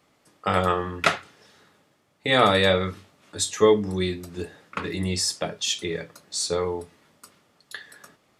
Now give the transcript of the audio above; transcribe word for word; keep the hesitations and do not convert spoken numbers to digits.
Um, here I have a strobe with the Inis patch here. So